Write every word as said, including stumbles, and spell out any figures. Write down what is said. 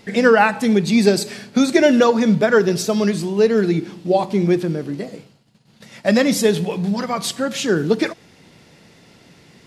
interacting with Jesus, who's going to know him better than someone who's literally walking with him every day? And then he says, what about Scripture? Look at